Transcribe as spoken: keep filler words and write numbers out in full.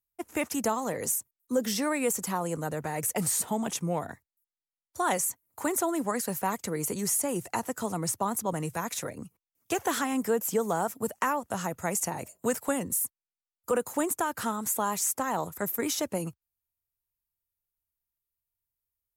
fifty dollars, luxurious Italian leather bags, and so much more. Plus, Quince only works with factories that use safe, ethical, and responsible manufacturing. Get the high-end goods you'll love without the high price tag with Quince. Go to quince.com slash style for free shipping.